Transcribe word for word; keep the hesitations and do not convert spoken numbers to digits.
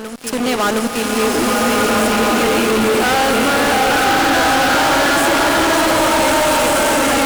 सुनने वालों के लिए